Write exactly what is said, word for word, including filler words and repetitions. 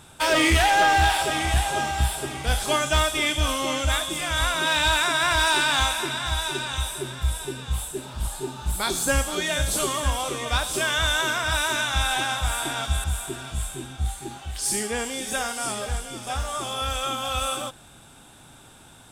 به خدا دیوونتیم مست بوی تربتم سینه میزنم